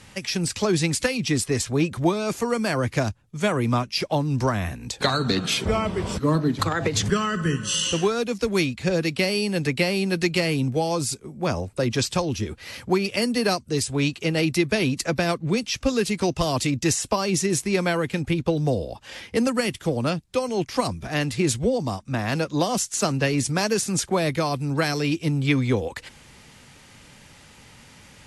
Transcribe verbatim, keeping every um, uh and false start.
Elections closing stages this week were, for America, very much on brand. Garbage. Garbage. Garbage. Garbage. Garbage. The word of the week heard again and again and again was, well, they just told you. We ended up this week in a debate about which political party despises the American people more. In the red corner, Donald Trump and his warm-up man at last Sunday's Madison Square Garden rally in New York.